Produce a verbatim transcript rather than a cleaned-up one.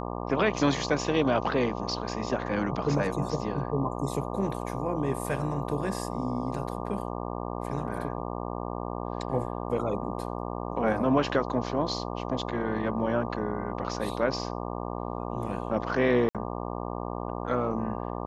C'est vrai qu'ils ont juste inséré, mais après, ils vont se ressaisir quand même le Barça. Ils vont se dire. Il peut marquer sur contre, tu vois, mais Fernand Torres, il, il a trop peur. Ouais. On verra, écoute. Ouais, non, moi je garde confiance. Je pense qu'il y a moyen que le Barça y passe. Ouais. Après. Euh...